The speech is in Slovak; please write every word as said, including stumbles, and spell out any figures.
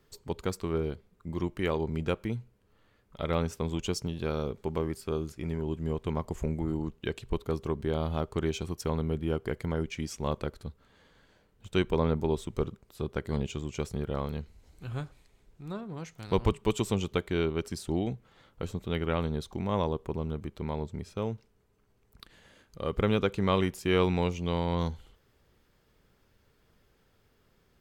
podcastové grupy alebo meetupy a reálne sa tam zúčastniť a pobaviť sa s inými ľuďmi o tom, ako fungujú, aký podcast robia, ako riešia sociálne médiá, aké majú čísla a takto. To by podľa mňa bolo super sa takého niečo zúčastniť reálne. Aha, no môžeme. No. Po, počul som, že také veci sú, až som to nejak reálne neskúmal, ale podľa mňa by to malo zmysel. Pre mňa taký malý cieľ možno